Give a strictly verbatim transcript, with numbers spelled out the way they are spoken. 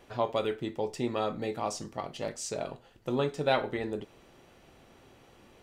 help other people team up, make awesome projects. So the link to that will be in the